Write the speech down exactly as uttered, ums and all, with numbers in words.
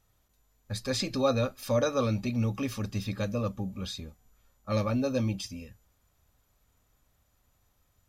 Està situada fora de l'antic nucli fortificat de la població, a la banda de migdia.